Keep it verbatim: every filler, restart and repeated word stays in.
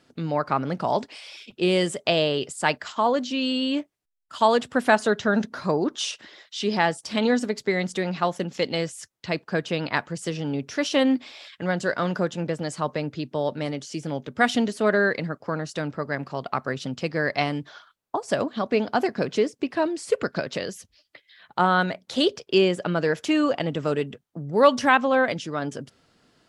more commonly called, is a psychology college professor turned coach. She has ten years of experience doing health and fitness type coaching at Precision Nutrition and runs her own coaching business, helping people manage seasonal depression disorder in her cornerstone program called Operation Tigger, and also helping other coaches become super coaches. Um, Kate is a mother of two and a devoted world traveler, and she runs